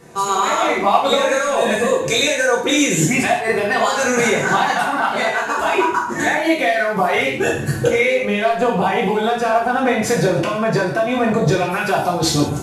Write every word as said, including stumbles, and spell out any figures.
Clear करो, clear करो please, मेरे घर में बहुत जरूरी है भाई। मैं ये कह रहा हूँ भाई कि मेरा जो भाई बोलना चाह रहा था ना, मैं इनसे जलता हूँ, मैं जलता नहीं हूँ, मैं इनको जलाना चाहता हूँ इस वक्त।